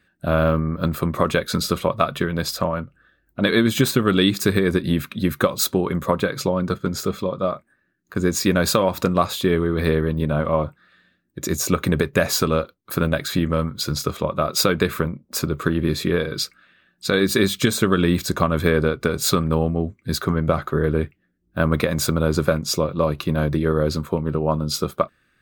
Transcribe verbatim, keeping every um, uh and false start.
um, and fun projects and stuff like that during this time. And it, it was just a relief to hear that you've you've got sporting projects lined up and stuff like that. Because it's, you know, so often last year we were hearing, you know, oh, it's it's looking a bit desolate for the next few months and stuff like that. So different to the previous years. So it's it's just a relief to kind of hear that, that some normal is coming back, really. And we're getting some of those events like, like, you know, the Euros and Formula One and stuff back.